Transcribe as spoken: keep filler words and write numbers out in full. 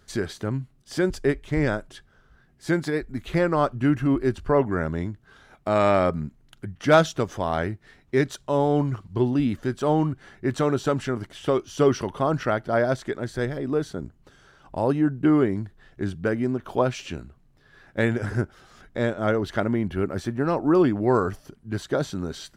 system, since it can't, since it cannot, due to its programming, um, justify its own belief, its own its own assumption of the so- social contract, I ask it and I say, hey, listen, all you're doing is begging the question. And and I was kind of mean to it. I said, you're not really worth discussing this